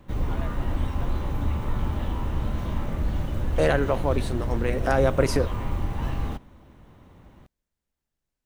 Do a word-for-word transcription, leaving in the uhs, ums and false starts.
Eran los Horizon, no, hombre. Ahí apareció.